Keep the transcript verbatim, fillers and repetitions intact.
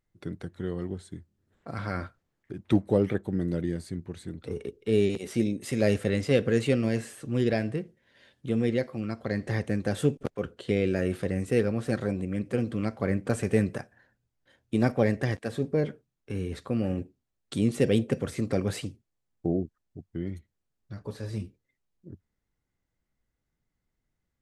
setenta creo, algo así. Ajá. Eh, ¿Tú cuál recomendarías cien por ciento? Eh, eh, si, si la diferencia de precio no es muy grande, yo me iría con una cuarenta setenta Super, porque la diferencia, digamos, en rendimiento entre una cuarenta setenta y una cuarenta setenta Super eh, es como un quince veinte por ciento algo así, Uh, ok. una cosa así.